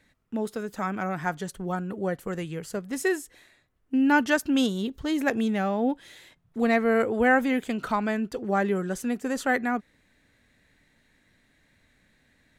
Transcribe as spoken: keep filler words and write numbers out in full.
most of the time I don't have just one word for the year. So if this is not just me, please let me know whenever, wherever you can comment while you're listening to this right now.